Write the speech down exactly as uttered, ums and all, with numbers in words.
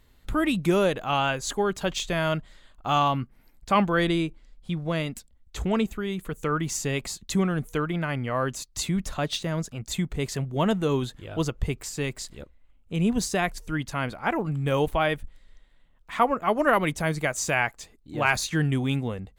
pretty good. Uh, scored a touchdown. Um, Tom Brady, he went twenty-three for thirty-six, two hundred thirty-nine yards, two touchdowns, and two picks, and one of those yeah. was a pick six. Yep. And he was sacked three times. I don't know if I've how I wonder how many times he got sacked yeah. last year in New England.